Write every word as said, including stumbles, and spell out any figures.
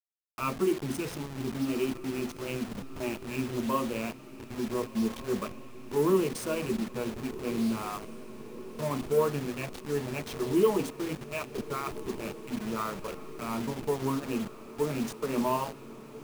uh, pretty consistently within that eighteen inch range, and anything above that, we broke this year. But we're really excited because we've been uh, going forward in the next year and the next year. We only sprayed half the crops with that P B R, but uh, going forward, we're going to we're going to spray them all.